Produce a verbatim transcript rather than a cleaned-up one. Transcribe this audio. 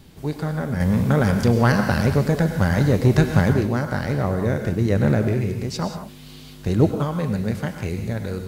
Quyết có nó nặng, nó làm cho quá tải có cái thất phải, và khi thất phải bị quá tải rồi đó thì bây giờ nó lại biểu hiện cái sốc, thì lúc đó mới mình mới phát hiện ra được